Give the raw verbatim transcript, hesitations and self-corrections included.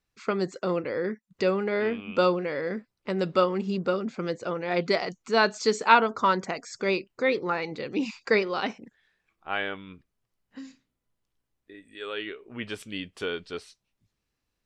from its owner. Donor, mm. boner, and the bone he boned from its owner. I did. That's just out of context. Great, great line, Jimmy. Great line. I am... Like, we just need to just